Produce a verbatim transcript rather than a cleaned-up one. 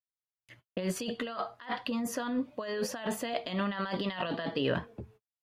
El ciclo Atkinson puede usarse en una máquina rotativa.